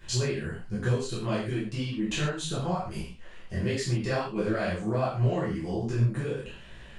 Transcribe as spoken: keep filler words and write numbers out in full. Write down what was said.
Later, the ghost of my good deed returns to haunt me, and makes me doubt whether I have wrought more evil than good.